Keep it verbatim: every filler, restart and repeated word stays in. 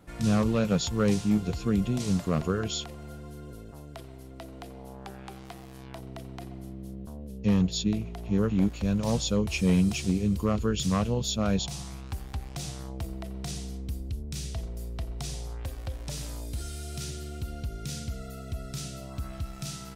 Now let us review the three D engravers and see, here you can also change the engraver's model size.